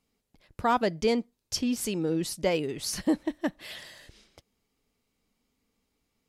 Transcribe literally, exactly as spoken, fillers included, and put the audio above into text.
Providentissimus Deus.